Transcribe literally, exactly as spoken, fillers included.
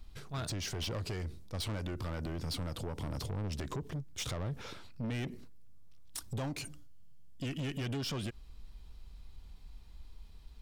Ouais. Tu sais, je fais, OK, attention, la deux, prends la deux, attention, la trois, prends la trois. Je découpe, là, je travaille. Mais, donc, il y, y, y a deux choses.